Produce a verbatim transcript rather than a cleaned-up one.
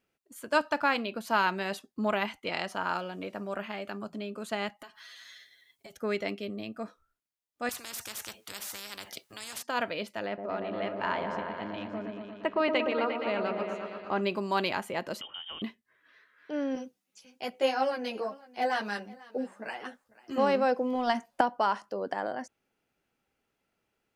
se totta kai niin kuin saa myös murehtia ja saa olla niitä murheita, mutta niin kuin se, että et kuitenkin niin kuin voisi myös keskittyä siihen, että no jos tarvii sitä lepoa, niin lepää ja sitten niin kuin, niin, että kuitenkin loppujen lopuksi on niin kuin moni asia tosi. Mm. Ettei olla niin kuin elämän uhreja. Mm. Voi voi, kun mulle tapahtuu tällaista.